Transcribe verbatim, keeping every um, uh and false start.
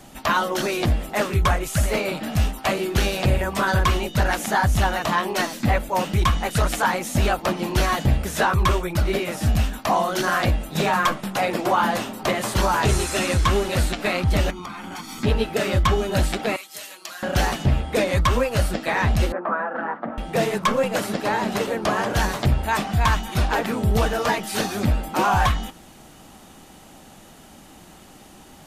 Halloween, everybody say Amen. Malam ini terasa sangat hangat. F O B, exercise, siap menyengat. Cause I'm doing this all night, young and wild. That's right. Ini gaya gue gak suka yang jangan marah. Ini gaya gue gak suka yang jangan marah. Gaya gue gak suka jangan marah. Gaya gue gak suka jangan marah. Haha, I do what I like to do. Alright.